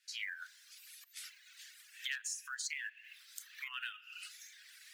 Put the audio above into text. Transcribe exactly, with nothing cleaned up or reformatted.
here. Yes, firsthand. Come on up.